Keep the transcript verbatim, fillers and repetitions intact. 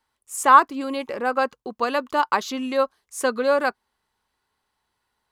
सात युनिट रगत उपलब्ध आशिल्ल्यो सगळ्यो रक्तपेढी सोदून काड.